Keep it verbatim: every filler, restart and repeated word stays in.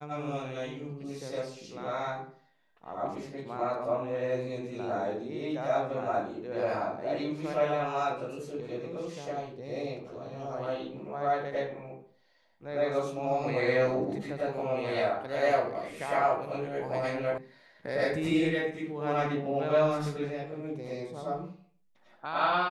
mano, aí eu comecei a assistir lá. A bicha que matou a mulherzinha de lá. Ele, eita, Ave Maria, deu errado. Aí o bicho vai lá, mata, não sei o que. Eu digo, oxe, aí tempo, aí não vai, pega um negócio com uma mulher, o tipo tá com uma mulher, creu, chau, quando vai correndo, é tiro, é tipo rara de bomba, é umas coisinhas que eu não entendo, sabe? Ah,